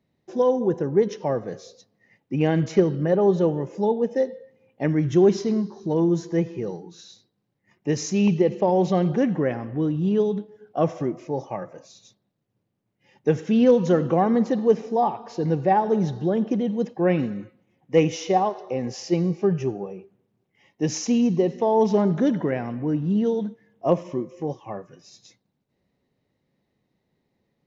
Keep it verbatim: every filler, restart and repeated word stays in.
flow with a rich harvest. The untilled meadows overflow with it, and rejoicing clothes the hills. The seed that falls on good ground will yield a fruitful harvest. The fields are garmented with flocks, and the valleys blanketed with grain. They shout and sing for joy. The seed that falls on good ground will yield a fruitful harvest.